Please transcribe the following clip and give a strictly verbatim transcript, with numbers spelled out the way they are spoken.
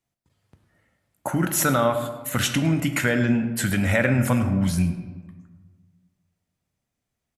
Kurz danach verstummen die Quellen zu den Herren von Husen.